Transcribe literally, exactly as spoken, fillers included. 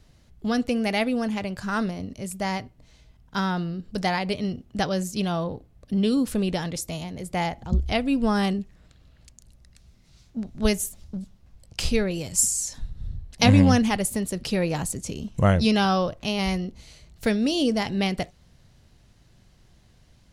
one thing that everyone had in common is that, um, but that I didn't, that was, you know, new for me to understand, is that everyone was curious. Mm-hmm. Everyone had a sense of curiosity, right? You know, and for me, that meant that